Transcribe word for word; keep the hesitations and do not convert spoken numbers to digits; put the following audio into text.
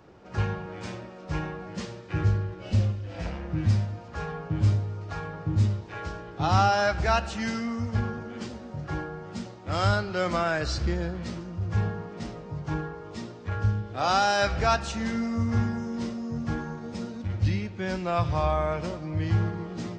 I've got you under my skin. I've got you deep in the heart of me.